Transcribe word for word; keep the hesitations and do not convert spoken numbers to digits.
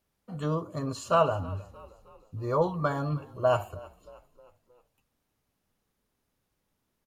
Do in Salem? The old man laughed.